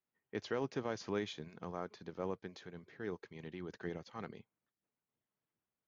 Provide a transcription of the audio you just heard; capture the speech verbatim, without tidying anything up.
Its relative isolation allowed to develop into an imperial community with great autonomy.